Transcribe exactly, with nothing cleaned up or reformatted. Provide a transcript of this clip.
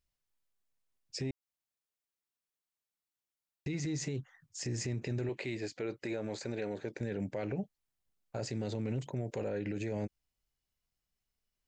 Sí, sí, sí, sí, sí, sí entiendo lo que dices, pero digamos tendríamos que tener un palo, así más o menos como para irlo llevando.